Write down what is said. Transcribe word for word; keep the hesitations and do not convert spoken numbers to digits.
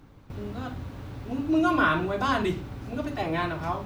มึงก็มึงมึงก็หมามึงไว้บ้านดิมึงก็ไปแต่งงานกับเขา